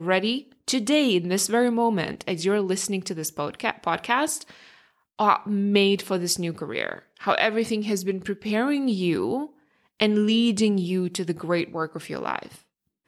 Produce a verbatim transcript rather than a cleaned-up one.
ready today in this very moment as you're listening to this podca- podcast are made for this new career. How everything has been preparing you and leading you to the great work of your life.